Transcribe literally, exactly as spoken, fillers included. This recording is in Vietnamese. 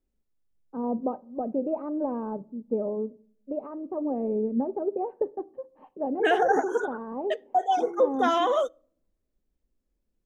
Ờ, bọn bọn chị đi ăn là kiểu đi ăn xong rồi nói xấu sếp rồi nói xấu không phải, Ở đây nhưng mà không có.